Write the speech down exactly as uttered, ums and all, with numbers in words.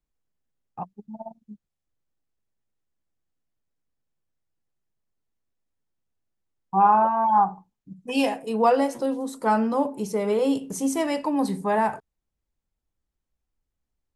Oh, wow. Sí, igual la estoy buscando y se ve, sí se ve como si fuera